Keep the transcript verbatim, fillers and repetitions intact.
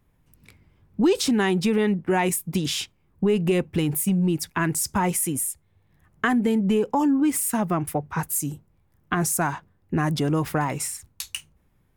Which Nigerian rice dish wey get plenty meat and spices and then they always serve am for party? Answer na jollof rice.